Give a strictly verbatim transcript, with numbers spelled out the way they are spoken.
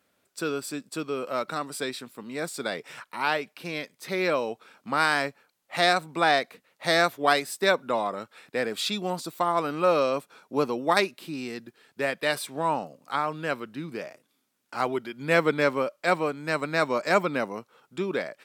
to the to the uh, conversation from yesterday. I can't tell my half black, half white stepdaughter that if she wants to fall in love with a white kid, that that's wrong. I'll never do that. I would never, never, ever, never, never, ever, never do that.